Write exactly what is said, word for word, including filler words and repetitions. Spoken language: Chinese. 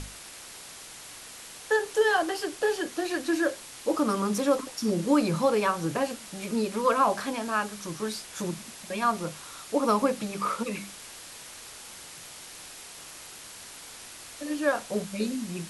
但对啊，但是但是但是就是我可能能接受他煮过以后的样子，但是你你如果让我看见他煮出煮的样子，我可能会崩溃。这就是我唯一一